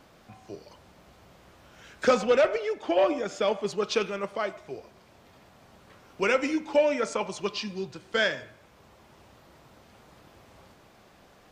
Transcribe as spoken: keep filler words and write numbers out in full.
for. Because whatever you call yourself is what you're going to fight for. Whatever you call yourself is what you will defend.